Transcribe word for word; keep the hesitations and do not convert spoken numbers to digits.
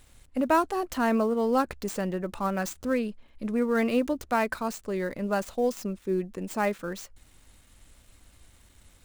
And about that time a little luck descended upon us three, and we were enabled to buy costlier and less wholesome food than Cypher's.